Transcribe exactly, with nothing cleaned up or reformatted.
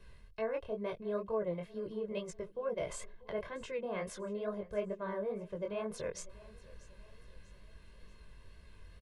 Eric had met Neil Gordon a few evenings before this, at a country dance where Neil had played the violin for the dancers.